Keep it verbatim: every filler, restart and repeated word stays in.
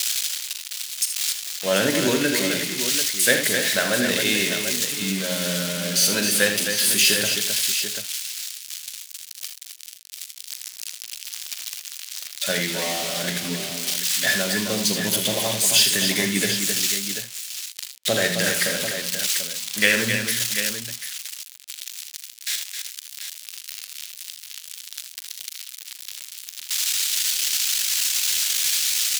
وانا ناجي بقول لك ايه، فاكر احنا عملنا ايه م- السنه اللي فاتت في الشتاء؟ ايوه عليك نور. احنا عايزين بقى نظبطه طلعه في الشتاء اللي جاي ده. طلع الدهب كمان، جايه منك.